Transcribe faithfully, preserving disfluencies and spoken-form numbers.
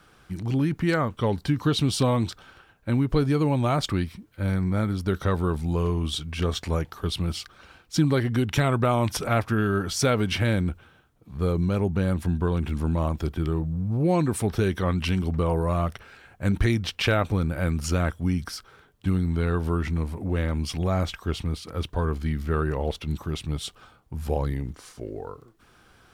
a little E P out called Two Christmas Songs, and we played the other one last week, and that is their cover of Lowe's Just Like Christmas. Seemed like a good counterbalance after Savage Hen, the metal band from Burlington, Vermont, that did a wonderful take on Jingle Bell Rock, and Paige Chaplin and Zach Weeks doing their version of Wham's Last Christmas as part of the Very Alston Christmas Volume four.